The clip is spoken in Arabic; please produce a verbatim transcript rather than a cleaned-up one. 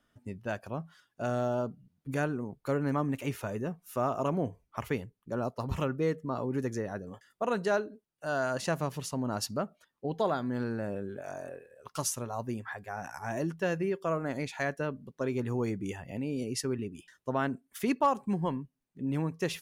الذاكرة. آه قال قالوا لنا ما منك أي فائدة، فرموه حرفيا، قالوا أطلع برا البيت ما وجودك زي عدمه. فالرجال آه شافها فرصة مناسبة وطلع من القصر العظيم حق عائلته ذي، وقرر انه يعيش حياته بالطريقة اللي هو يبيها، يعني يسوي اللي يبيه. طبعا في بارت مهم انه هو اكتشف